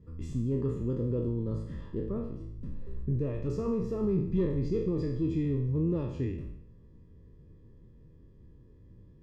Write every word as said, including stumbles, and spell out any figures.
снегов в этом году у нас. Я прав? Да, это самый-самый первый снег, но, во всяком случае, в нашей